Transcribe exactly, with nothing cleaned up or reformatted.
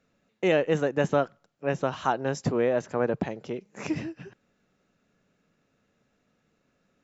Yeah, it's like there's a there's a hardness to it as compared to pancake